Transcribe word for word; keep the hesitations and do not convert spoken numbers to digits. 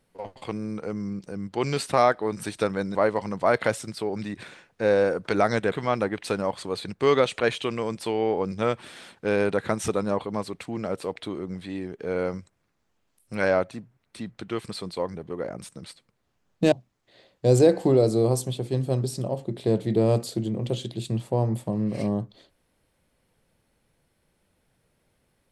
Wochen im, im Bundestag und sich dann, wenn zwei Wochen im Wahlkreis sind, so um die äh, Belange der kümmern. Da gibt es dann ja auch sowas wie eine Bürgersprechstunde und so. Und ne, äh, da kannst du dann ja auch immer so tun, als ob du irgendwie, äh, naja, die, die Bedürfnisse und Sorgen der Bürger ernst nimmst. Ja. Ja, sehr cool. Also hast mich auf jeden Fall ein bisschen aufgeklärt wieder zu den unterschiedlichen Formen von äh,